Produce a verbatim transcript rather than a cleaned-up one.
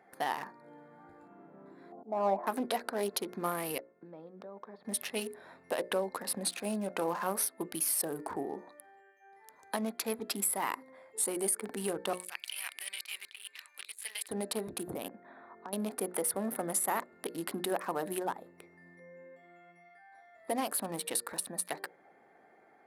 there. Now, I haven't decorated my main doll Christmas tree, but a doll Christmas tree in your dollhouse would be so cool. A nativity set, so this could be your dolls acting out the nativity, or just a little nativity thing. I knitted this one from a set, but you can do it however you like. The next one is just Christmas decorations.